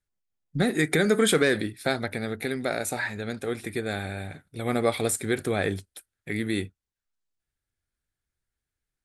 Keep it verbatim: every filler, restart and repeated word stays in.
ما- الكلام ده كله شبابي، فاهمك. انا بتكلم بقى صح زي ما انت قلت كده. لو انا بقى خلاص كبرت وعقلت، اجيب ايه؟